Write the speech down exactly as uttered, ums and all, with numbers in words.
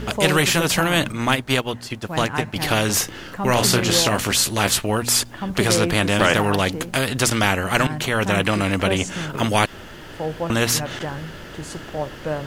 iteration of the tournament might be able to deflect it because we're also just starting for live sports because of the pandemic. Right. That we're like, uh, it doesn't matter. I don't care that I don't know anybody. I'm watching this.